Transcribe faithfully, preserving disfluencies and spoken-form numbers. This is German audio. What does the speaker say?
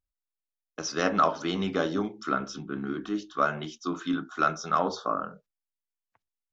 Es werden auch weniger Jungpflanzen benötigt, weil nicht so viele Pflanzen ausfallen.